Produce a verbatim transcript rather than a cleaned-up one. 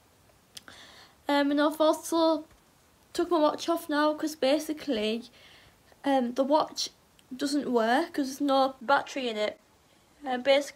Um, and I've also took my watch off now because basically um, the watch doesn't work because there's no battery in it. And basically